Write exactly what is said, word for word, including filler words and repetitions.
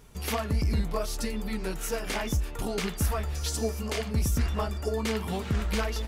Weil die überstehen wie ne Zerreißprobe. Zwei Strophen um mich sieht man ohne Runden gleich.